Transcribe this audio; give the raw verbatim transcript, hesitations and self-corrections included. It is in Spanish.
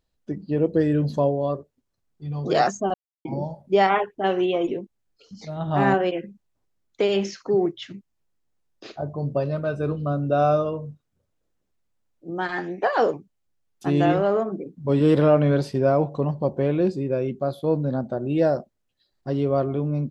Te quiero pedir un favor y no Ya veo. sabía, No. ya sabía yo. Ajá. A ver, te escucho. Acompáñame a hacer un mandado. Mandado. ¿Mandado Sí, a dónde? voy a ir a la universidad a buscar unos papeles y de ahí paso donde Natalia a llevarle un